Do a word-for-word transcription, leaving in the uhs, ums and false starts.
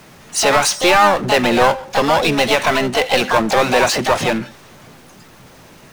Sebastião de Mello tomó inmediatamente el control de la situación.